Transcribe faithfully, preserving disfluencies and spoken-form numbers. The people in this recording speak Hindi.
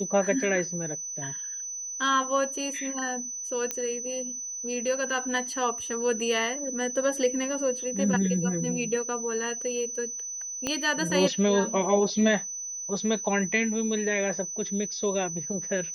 सूखा कचड़ा इसमें रखते हैं। हाँ वो चीज मैं सोच रही थी। वीडियो का तो अपना अच्छा ऑप्शन वो दिया है, मैं तो बस लिखने का सोच रही थी, हम्म बाकी हम्म जो हम्म अपने हम्म। वीडियो का बोला है तो ये तो ये ज्यादा वो सही उसमें रहेगा। उ- और उसमें उसमें कंटेंट भी मिल जाएगा, सब कुछ मिक्स होगा अभी उधर।